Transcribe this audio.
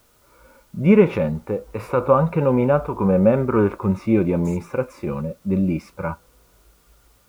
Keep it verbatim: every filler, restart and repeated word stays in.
Di recente è stato anche nominato come membro del consiglio di amministrazione dell'Ispra.